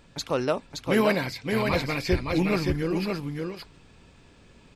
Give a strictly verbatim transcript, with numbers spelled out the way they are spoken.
Ascoldo, ascoldo. Muy buenas, muy buenas. Van a ser unos buñuelos, unos buñuelos